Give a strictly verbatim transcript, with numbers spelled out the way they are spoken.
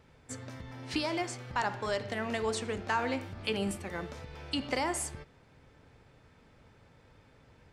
fieles para poder tener un negocio rentable en Instagram. Y tres,